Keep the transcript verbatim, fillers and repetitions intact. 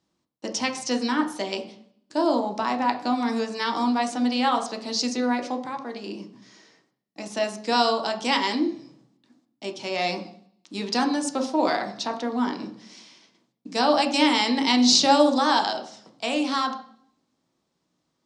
The text does not say, go buy back Gomer, who is now owned by somebody else because she's your rightful property. It says, go again, a k a you've done this before, chapter one. Go again and show love. Ahab